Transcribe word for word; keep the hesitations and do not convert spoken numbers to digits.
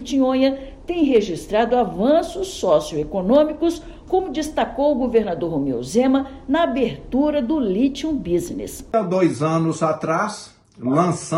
Jequitinhonha tem registrado avanços socioeconômicos, como destacou o governador Romeu Zema na abertura do Lithium Business. Há dois anos atrás, lançamos